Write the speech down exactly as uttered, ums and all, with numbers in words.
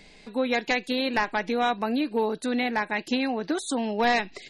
go yarka ke la ka diwa bangi go tune la ka khin wo du sung we